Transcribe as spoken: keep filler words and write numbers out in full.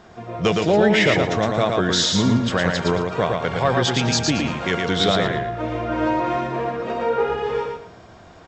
The Flooring Shuttle Truck offers smooth transfer of crop at harvesting speed if desired.